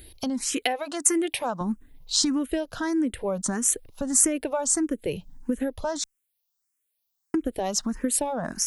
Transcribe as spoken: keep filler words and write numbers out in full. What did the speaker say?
and if she ever gets into trouble, she will feel kindly towards us for the sake of our sympathy with her pleasure, sympathize with her sorrows.